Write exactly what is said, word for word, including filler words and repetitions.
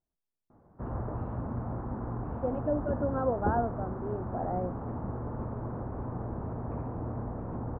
Tienes que buscarte un abogado también para eso.